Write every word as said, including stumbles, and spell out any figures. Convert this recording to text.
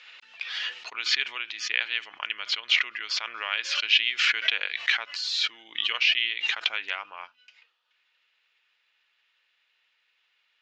Produziert wurde die Serie vom Animationsstudio Sunrise, Regie führte Katsuyoshi Katayama.